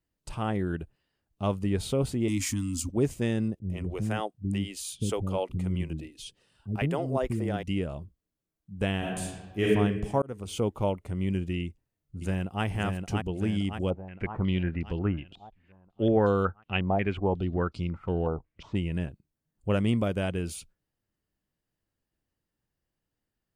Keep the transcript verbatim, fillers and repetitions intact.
tired of the associations within and without these so-called communities. I don't like the idea that if I'm part of a so-called community, then I have to believe what the community believes, or I might as well be working for C N N. What I mean by that is,